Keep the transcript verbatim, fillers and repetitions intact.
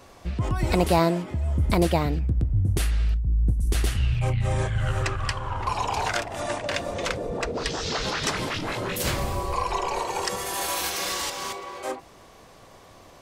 and again and again.